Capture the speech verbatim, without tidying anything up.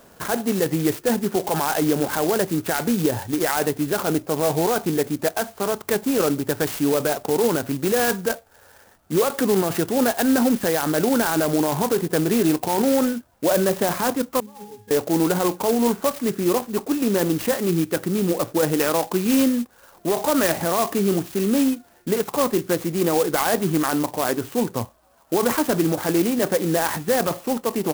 التحدي الذي يستهدف قمع أي محاولة شعبية لإعادة زخم التظاهرات التي تأثرت كثيرا بتفشي وباء كورونا في البلاد، يؤكد الناشطون أنهم سيعملون على مناهضة تمرير القانون، وأن ساحات التظاهر سيكون لها القول الفصل في رفض كل ما من شأنه تكميم أفواه العراقيين وقمع حراكهم السلمي لإسقاط الفاسدين وإبعادهم عن مقاعد السلطة. وبحسب المحللين فإن أحزاب السلطة